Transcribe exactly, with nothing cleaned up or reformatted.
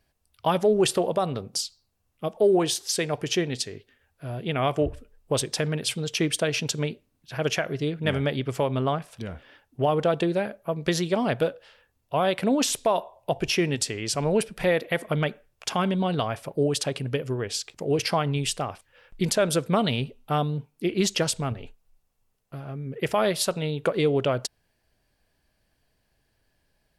I've always thought abundance. I've always seen opportunity. Uh, you know, I've walked, was it ten minutes from the tube station to meet, to have a chat with you? Never yeah. met you before in my life. Yeah. Why would I do that? I'm a busy guy, but I can always spot opportunities. I'm always prepared. I make time in my life for always taking a bit of a risk, for always trying new stuff. In terms of money, um, it is just money. Um, if I suddenly got ill or died